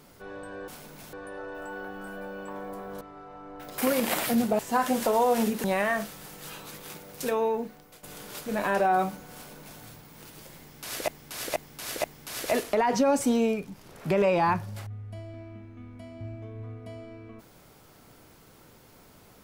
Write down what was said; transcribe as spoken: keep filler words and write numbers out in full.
Uy, ano ba? Sa akin to, hindi to niya. Hello. Magandang araw. El Eladio, si Galea.